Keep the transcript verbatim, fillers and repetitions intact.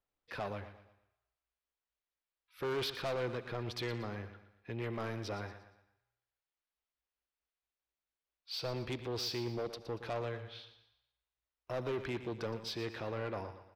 color. First color that comes to your mind, in your mind's eye. Some people see multiple colors. Other people don't see a color at all.